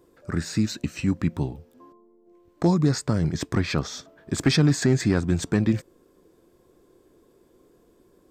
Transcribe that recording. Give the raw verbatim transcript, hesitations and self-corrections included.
receives a few people. Paul Biya's time is precious, especially since he has been spending